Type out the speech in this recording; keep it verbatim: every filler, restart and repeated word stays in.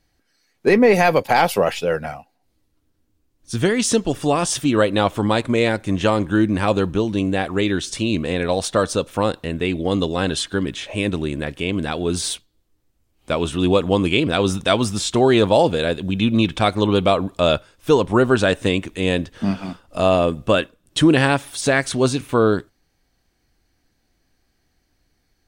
they may have a pass rush there now. It's a very simple philosophy right now for Mike Mayock and John Gruden, how they're building that Raiders team, and it all starts up front, and they won the line of scrimmage handily in that game, and that was that was really what won the game. That was that was the story of all of it. I, we do need to talk a little bit about uh, Phillip Rivers, I think, and mm-hmm. uh, but two and a half sacks was it for